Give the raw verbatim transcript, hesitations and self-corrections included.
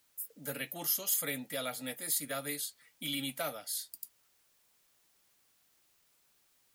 de recursos frente a las necesidades ilimitadas.